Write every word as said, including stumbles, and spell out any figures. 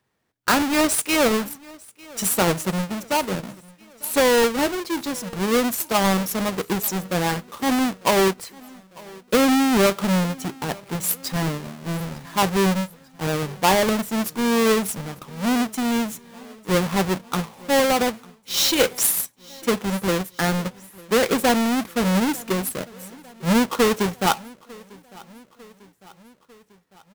and your skills to solve some of these problems. So why don't you just brainstorm some of the issues that are coming out in your community at this time? We're having uh, violence in schools, in our communities. We're having a whole lot of shifts taking place, and there is a need for new skill sets, new creative thought.